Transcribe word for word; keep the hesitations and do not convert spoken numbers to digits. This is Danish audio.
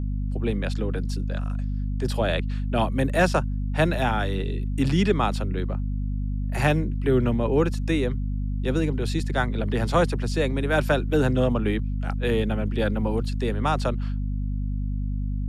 problem med at slå den tid der. Nej. Det tror jeg ikke. Nå, men altså, han er øh, elite-maratonløber. Han blev nummer otte til D M. Jeg ved ikke, om det var sidste gang, eller om det er hans højeste placering, men i hvert fald ved han noget om at løbe, ja. øh, når man bliver nummer otte til D M i maraton.